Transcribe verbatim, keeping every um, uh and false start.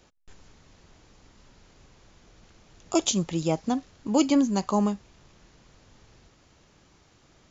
очень приятно будем знакомы